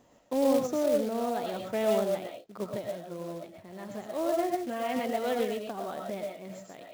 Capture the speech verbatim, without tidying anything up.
Oh, so you know, like your friend won't like go back alone that kind. I was like, oh, that's nice. I never really thought about that as like